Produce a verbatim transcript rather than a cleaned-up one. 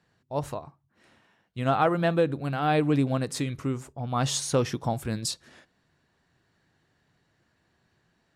offer. You know, I remembered when I really wanted to improve on my social confidence,